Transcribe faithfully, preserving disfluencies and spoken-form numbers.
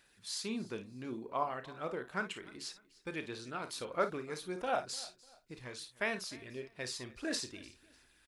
I've seen the new art in other countries, but it is not so ugly as with us. It has fancy and it has simplicity.